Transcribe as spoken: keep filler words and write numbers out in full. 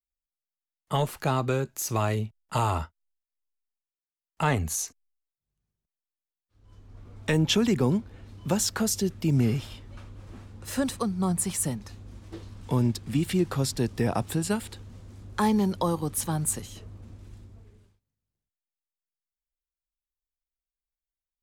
Aufgabe zwei a eins. Entschuldigung, was kostet die Milch? fünfundneunzig Cent. Und wie viel kostet der Apfelsaft? einen Euro zwanzig.